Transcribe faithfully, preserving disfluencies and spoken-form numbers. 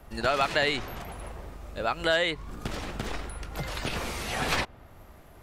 Gì đó, bắn đi. Để bắn đi.